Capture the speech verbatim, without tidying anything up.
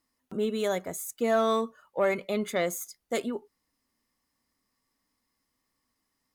maybe like a skill or an interest that you